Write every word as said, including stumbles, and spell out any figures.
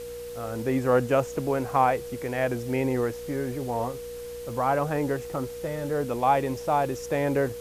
Uh, and these are adjustable in height. You can add as many or as few as you want. The bridle hangers come standard. The light inside is standard.